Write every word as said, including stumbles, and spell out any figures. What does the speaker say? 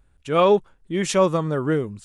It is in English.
Joe, you show them their rooms.